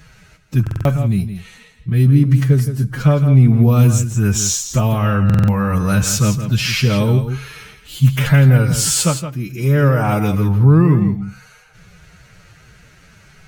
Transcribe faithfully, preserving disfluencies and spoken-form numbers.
The Coveney. Maybe because the Coveney was the star, more or less, of the show, he kind of sucked the air out of the room.